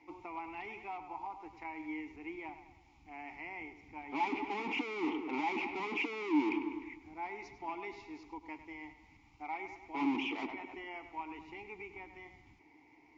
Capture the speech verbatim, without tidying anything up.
तवानाई का बहुत अच्छा ये जरिया है इसका। Rice polish, rice polish, rice polish इसको कहते हैं, राइस पॉलिश कहते हैं, पॉलिशिंग भी कहते हैं।